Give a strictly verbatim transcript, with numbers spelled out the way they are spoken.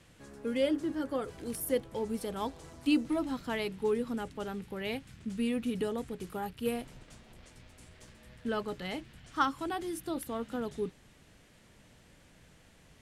rail বিভাগৰ উচ্ছেদ অভিযানক তীব্ৰ ভাষাৰে গৰিহণা প্ৰদান কৰে বিৰোধী দলপতিগৰাকীয়ে লগতে শাসনাধিষ্ঠ চৰকাৰকো